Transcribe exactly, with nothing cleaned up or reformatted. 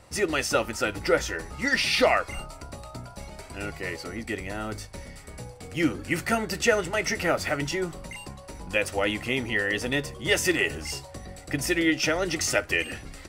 Sealed myself inside the dresser. You're sharp! Okay, so he's getting out. You, you've come to challenge my trick house, haven't you? That's why you came here, isn't it? Yes, it is. Consider your challenge accepted.